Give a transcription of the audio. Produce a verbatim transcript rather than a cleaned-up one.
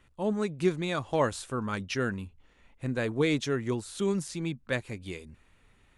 Only give me a horse for my journey, and I wager you'll soon see me back again."